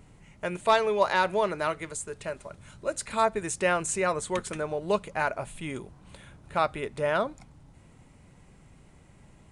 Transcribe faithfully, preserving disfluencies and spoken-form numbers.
And finally, we'll add one, and that'll give us the tenth one. Let's copy this down, see how this works, and then we'll look at a few. Copy it down.